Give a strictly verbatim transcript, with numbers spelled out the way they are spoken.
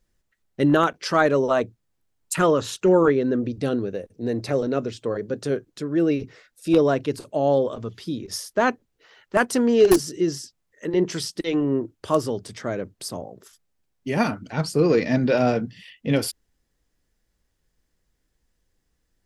and not try to like tell a story and then be done with it and then tell another story, but to to really feel like it's all of a piece. That that to me is is an interesting puzzle to try to solve. Yeah, absolutely. And uh, you know,